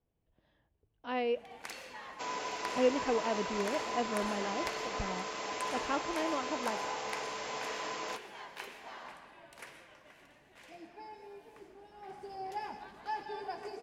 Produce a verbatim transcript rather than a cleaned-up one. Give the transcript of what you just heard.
I I don't think I will ever do it ever in my life, but like how can I not have like